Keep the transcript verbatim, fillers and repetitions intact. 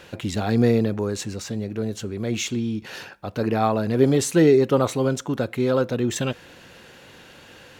jaký zájmy, nebo jestli zase někdo něco vymýšlí a tak dále. Nevím, jestli je to na Slovensku taky, ale tady už se na...